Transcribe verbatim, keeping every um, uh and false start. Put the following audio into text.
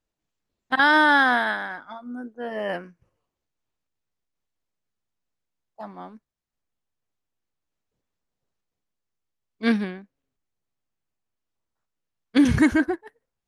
Ha, anladım. Tamam. Hı hı.